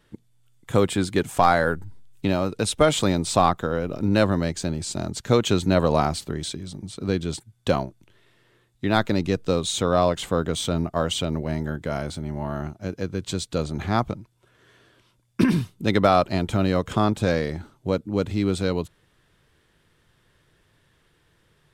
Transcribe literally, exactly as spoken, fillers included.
coaches get fired, you know, especially in soccer. It never makes any sense. Coaches never last three seasons. They just don't. You're not going to get those Sir Alex Ferguson, Arsene Wenger guys anymore. It, it, it just doesn't happen. Think about Antonio Conte, what, what he was able to